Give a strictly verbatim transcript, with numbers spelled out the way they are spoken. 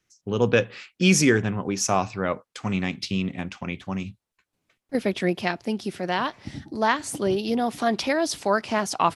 a little bit easier than what we saw throughout twenty nineteen and twenty twenty. Perfect recap. Thank you for that. Lastly, you know, Fonterra's forecast offers